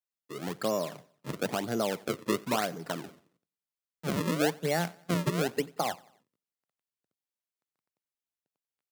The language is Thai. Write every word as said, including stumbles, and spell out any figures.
หรือไม่ก็จะทำให้เราตกยุคได้เหมือนกันยุคนี้ยุค TikTok